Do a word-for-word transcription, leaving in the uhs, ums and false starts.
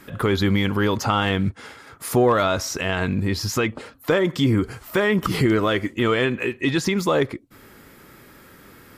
Koizumi in real time for us, and he's just like, thank you, thank you, like, you know, and it, it just seems like